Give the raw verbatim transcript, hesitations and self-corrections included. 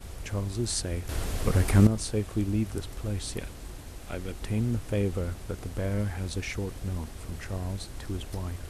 Charles is safe, but I cannot safely leave this place yet. I've obtained the favor that the bearer has a short note from Charles to his wife.